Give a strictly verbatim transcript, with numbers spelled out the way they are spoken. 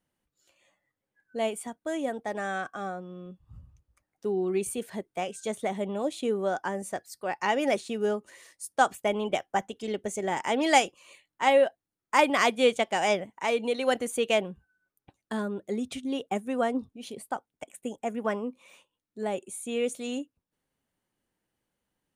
Like siapa yang tak nak um to receive her text, just let her know, she will unsubscribe. I mean like she will stop sending that particular person lah. I mean like I I nak aja cakap kan, I nearly want to say kan, um literally everyone, you should stop texting everyone. Like seriously,